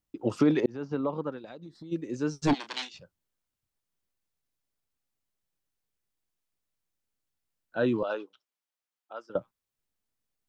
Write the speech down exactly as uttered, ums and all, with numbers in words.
وفي الازاز الاخضر العادي، في الازاز اللي بريشه. ايوه ايوه، ازرق.